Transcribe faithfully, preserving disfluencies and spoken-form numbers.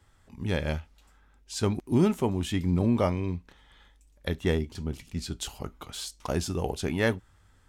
jeg er som uden for musikken nogle gange, at jeg ikke er lige så tryg og stresset over ting. Jeg